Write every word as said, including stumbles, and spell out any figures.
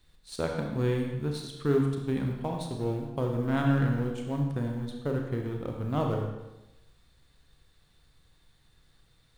Secondly, this is proved to be impossible by the manner in which one thing is predicated of another.